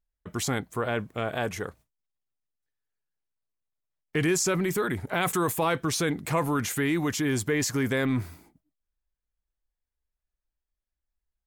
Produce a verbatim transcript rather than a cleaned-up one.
percent for ad, uh, ad share. It is seventy thirty. After a five percent coverage fee, which is basically them